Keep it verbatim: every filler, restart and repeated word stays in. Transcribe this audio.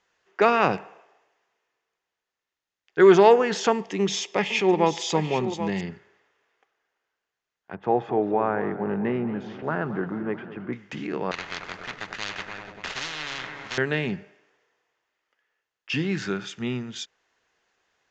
God. There was always something special about someone's name. That's also why when a name is slandered, we make such a big deal out of it. Their name. Jesus means